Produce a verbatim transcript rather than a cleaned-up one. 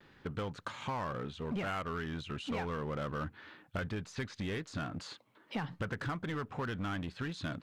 that builds cars or yeah. batteries or solar yeah. or whatever uh, did sixty-eight cents. Yeah. But the company reported ninety-three cents.